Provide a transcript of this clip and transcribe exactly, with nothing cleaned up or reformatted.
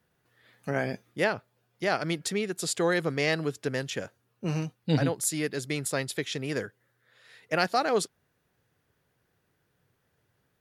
Right. Yeah. Yeah. I mean, to me, that's a story of a man with dementia. Mm-hmm. Mm-hmm. I don't see it as being science fiction either. And I thought I was